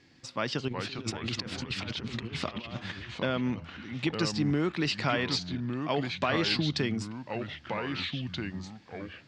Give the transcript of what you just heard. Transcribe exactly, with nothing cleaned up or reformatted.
Das weichere Gefühl ist eigentlich der völlig falsche Begriff. Ähm, gibt es die Möglichkeit, auch bei Shootings, auch bei Shootings,